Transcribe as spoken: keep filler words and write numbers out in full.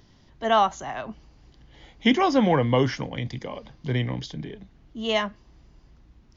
But also... He draws a more emotional anti-god than Ian Ormston did. Yeah.